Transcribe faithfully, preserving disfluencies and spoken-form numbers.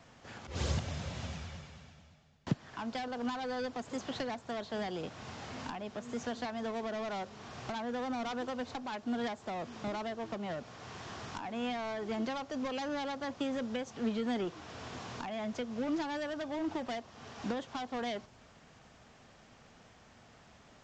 आमच्या लग्नाला जवळजवळ पस्तीस पेक्षा जास्त वर्ष झाली आणि पस्तीस वर्ष आम्ही दोघं बरोबर आहोत. पण आम्ही दोघं नवरा बायकोपेक्षा पार्टनर जास्त आहोत, नवरा बायको कमी आहोत. आणि ज्यांच्या बाबतीत बोलायचं झालं तर he is a best visionary. आणि यांचे गुण सांगायचे झाले तर गुण खूप आहेत, दोष फार थोडे आहेत.